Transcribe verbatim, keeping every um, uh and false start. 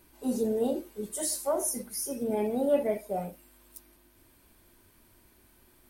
Igenni yettusefḍ seg usigna-nni aberkan.